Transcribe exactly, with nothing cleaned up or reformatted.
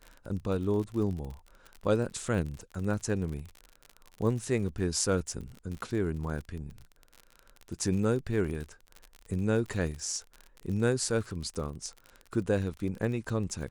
and by Lord Wilmore, by that friend and that enemy, one thing appears certain and clear in my opinion, that in no period, in no case, in no circumstance, could there have been any contact